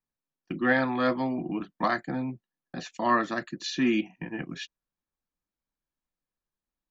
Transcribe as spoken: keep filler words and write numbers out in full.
The ground level was blackening as far as I could see, and it was